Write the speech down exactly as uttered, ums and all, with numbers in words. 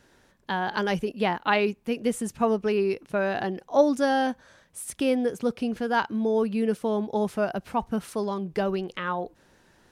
Uh, and I think, yeah, I think this is probably for an older skin that's looking for that more uniform, or for a proper full-on going out